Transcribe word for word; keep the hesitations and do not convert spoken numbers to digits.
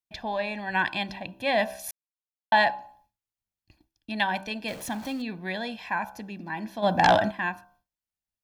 toy and we're not anti-gifts, but you know, I think it's something you really have to be mindful about and have